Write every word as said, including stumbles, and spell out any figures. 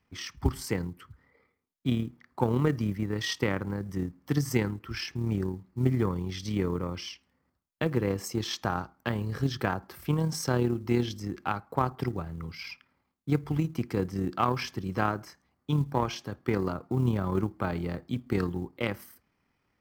por cento e com uma dívida externa de trezentos mil milhões de euros. A Grécia está em resgate financeiro desde há quatro anos e a política de austeridade imposta pela União Europeia e pelo F